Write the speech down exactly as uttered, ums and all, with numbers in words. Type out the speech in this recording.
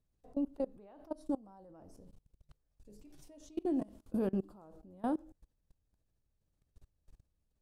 Punkte wert als normalerweise. Es gibt verschiedene Höllenkarten, ja.